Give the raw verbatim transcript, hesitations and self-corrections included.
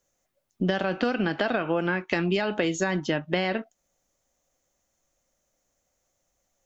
De retorn a Tarragona canvià el paisatge verd